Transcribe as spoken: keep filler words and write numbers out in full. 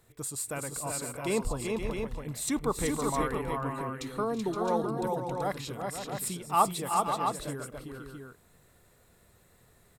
this aesthetic, this also gameplay. Gameplay. gameplay. In Super Paper, Super Mario, Mario, Mario, you can turn the world in different directions and see objects that appear.